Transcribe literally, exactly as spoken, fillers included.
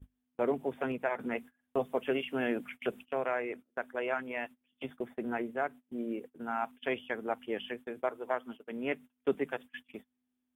ruchów sanitarnych. Rozpoczęliśmy już przedwczoraj zaklejanie przycisków sygnalizacji na przejściach dla pieszych. To jest bardzo ważne, żeby nie dotykać przycisków.